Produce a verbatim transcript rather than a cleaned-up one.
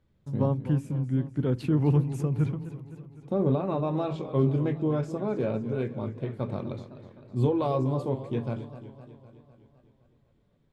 One Piece'in büyük bir açığı bulundu sanırım. Tabii lan, adamlar öldürmekle uğraşsa var ya, direktman tek atarlar. Zorla ağzına sok yeter.